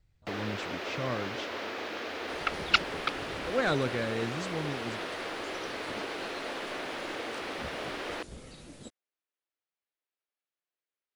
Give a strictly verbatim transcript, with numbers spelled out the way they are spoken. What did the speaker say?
When they should be charged. The way I look at it is this woman is...